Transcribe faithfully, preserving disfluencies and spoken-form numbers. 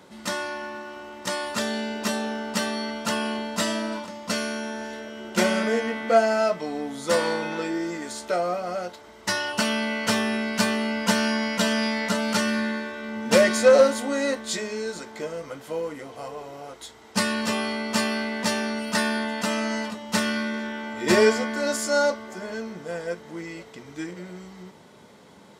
Too many Bibles, only a start. Nexus witches are coming for your heart. Isn't there something that we can do?